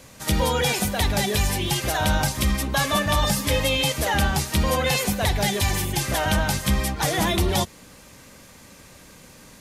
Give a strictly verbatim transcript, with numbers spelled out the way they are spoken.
Por esta callecita, vámonos vidita, por esta callecita, al año.